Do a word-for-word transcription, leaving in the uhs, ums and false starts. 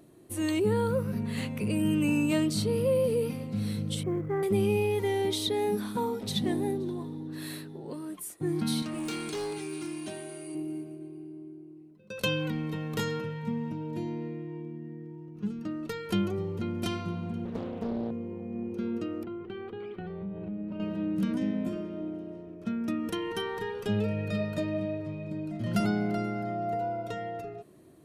自由给你氧气，却在你的身后沉默我自己。